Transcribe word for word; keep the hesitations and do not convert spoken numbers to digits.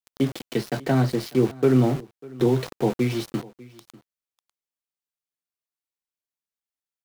que certains associent au feulement, d'autres au rugissement.